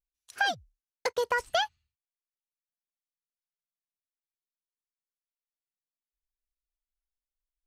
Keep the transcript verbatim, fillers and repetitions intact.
はい、受け取って。